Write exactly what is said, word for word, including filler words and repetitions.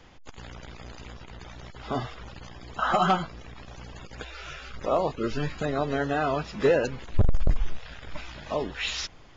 Huh. Well, if there's anything on there now, it's dead. Oh, shit.